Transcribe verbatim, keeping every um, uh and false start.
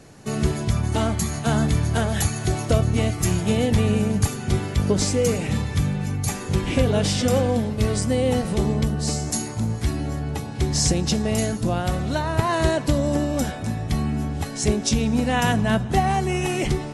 Ah, ah, ah, Top F M, você relaxou meus nervos. Sentimento alado, senti mirar na pele.